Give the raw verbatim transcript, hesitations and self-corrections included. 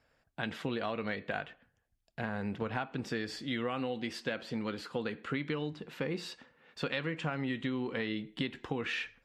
and fully automate that. And what happens is you run all these steps in what is called a pre-build phase. So every time you do a git push